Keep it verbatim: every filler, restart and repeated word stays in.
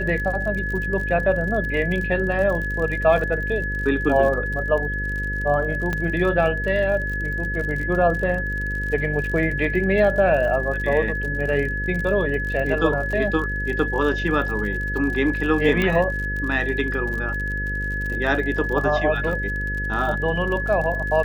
देखा था कि कुछ लोग क्या कर रहे हैं ना, गेमिंग खेल रहे हैं उसको रिकॉर्ड करके, बिल्कुल और बिल्कुल। मतलब यूट्यूब वीडियो डालते हैं यार, यूट्यूब पे वीडियो डालते हैं, लेकिन मुझको एडिटिंग नहीं आता है। अगर कहो तो तुम मेरा एडिटिंग करो, एक ये चैनल तो बनाते ये हैं। तो ये तो बहुत अच्छी बात हो गई। तुम गेम खेलोगे, ये भी मैं हो मैं एडिटिंग करूंगा। यार ये तो बहुत हाँ, अच्छी और बात हो दो, गई। हाँ दोनों लोग का